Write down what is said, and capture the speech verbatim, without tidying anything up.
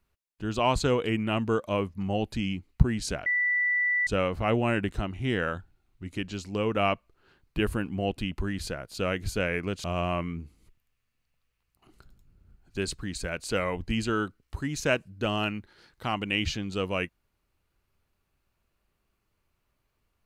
There's also a number of multi presets. So if I wanted to come here, we could just load up different multi presets. So I could say, let's um, this preset. So these are preset done combinations of like